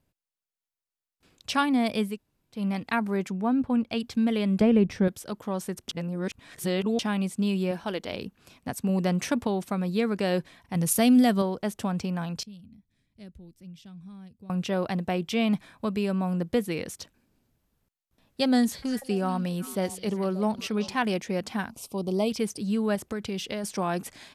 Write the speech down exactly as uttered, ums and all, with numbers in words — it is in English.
China is expecting an average one point eight million daily trips across its Chinese New Year holiday. That's more than triple from a year ago and the same level as twenty nineteen. Airports in Shanghai, Guangzhou and Beijing will be among the busiest. Yemen's Houthi army says it will launch retaliatory attacks for the latest U S British airstrikes